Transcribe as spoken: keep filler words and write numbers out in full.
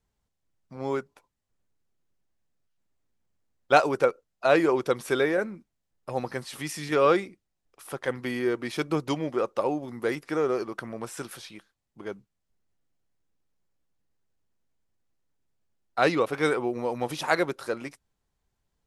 موت. لا وت... ايوه وتمثيليا هو ما كانش فيه سي جي اي، فكان بي... بيشدوا هدومه وبيقطعوه من بعيد كده، لا- لا، كان ممثل فشيخ بجد. ايوه فاكر، وم- ومفيش حاجه بتخليك